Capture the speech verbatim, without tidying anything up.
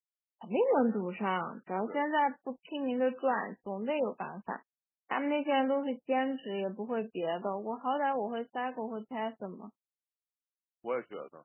肯定能读上，只要现在不拼命的赚，总得有办法。他们那些人都是兼职，也不会别的，我好歹我会 Cycle 会 Python 嘛。我也觉得，